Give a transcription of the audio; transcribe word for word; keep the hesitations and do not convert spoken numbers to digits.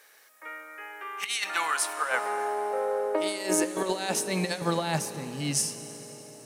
He endures forever. He is everlasting to everlasting. He's